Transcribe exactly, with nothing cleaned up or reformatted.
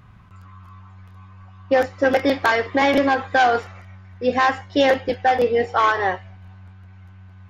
He was tormented by memories of those he has killed defending his honor.